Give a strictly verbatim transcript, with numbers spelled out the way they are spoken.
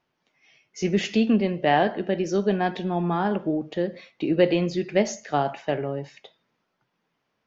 Sie bestiegen den Berg über die sogenannte Normalroute, die über den Südwestgrat verläuft.